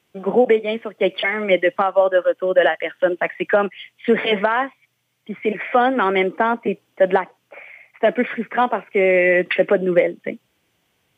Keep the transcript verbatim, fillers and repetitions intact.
gros béguin sur quelqu'un, mais de pas avoir de retour de la personne. Fait que c'est comme, tu rêvasses, puis c'est le fun, mais en même temps, t'es, t'as de la... c'est un peu frustrant parce que tu fais pas de nouvelles, tu sais.